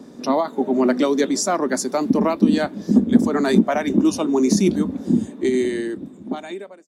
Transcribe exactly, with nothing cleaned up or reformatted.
trabajo como la Claudia Pizarro, que hace tanto rato ya le fueron a disparar incluso al municipio, eh, van a ir a aparecer.